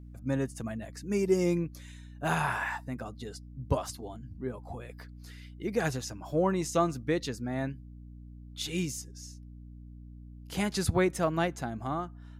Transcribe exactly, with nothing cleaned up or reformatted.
minutes to my next meeting. Ah, I think I'll just bust one real quick. You guys are some horny sons of bitches, man. Jesus. Can't just wait till nighttime, huh?